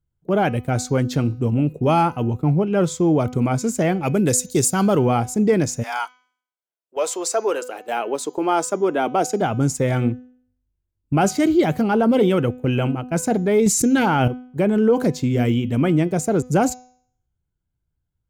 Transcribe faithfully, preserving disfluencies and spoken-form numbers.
kura da kasuwancin domin kuwa abokan hulɗarsu wato masu sayan abin da suke samarwa sun daina saya. Wasu saboda tsada, wasu kuma saboda ba su da abin sayan. Masu sharhi akan al'amuran yau da kullum a ƙasar dai suna ganin lokaci yayi da manyan ƙasar za su